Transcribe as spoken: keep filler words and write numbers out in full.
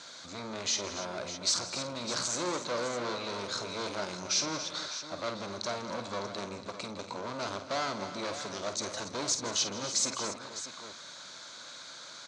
ושהמשחקים יחזירו את האור לחיי האנושות, אבל בינתיים עוד ועוד נדבקים בקורונה. הפעם הודיעה פדרציית הבייסבול של מקסיקו